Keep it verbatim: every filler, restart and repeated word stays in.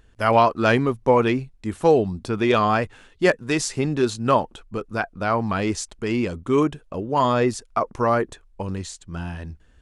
Thou art lame of body, deformed to the eye, yet this hinders not but that thou mayest be a good, a wise, upright, honest man.